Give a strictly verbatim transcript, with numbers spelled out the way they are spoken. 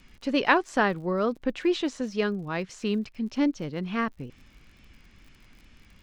To the outside world, Patricius's young wife seemed contented and happy.